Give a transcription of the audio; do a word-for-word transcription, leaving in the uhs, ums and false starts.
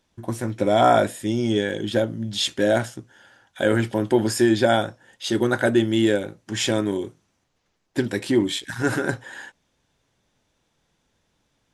concentrar, assim, é, eu já me disperso. Aí eu respondo, pô, você já chegou na academia puxando trinta quilos?